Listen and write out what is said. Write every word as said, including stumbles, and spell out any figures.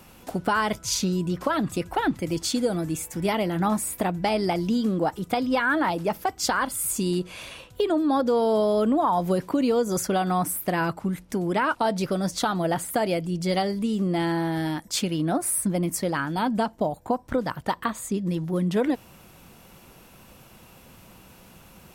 occuparci di quanti e quante decidono di studiare la nostra bella lingua italiana e di affacciarsi in un modo nuovo e curioso sulla nostra cultura. Oggi conosciamo la storia di Geraldine Chirinos, venezuelana, da poco approdata a Sydney. Buongiorno.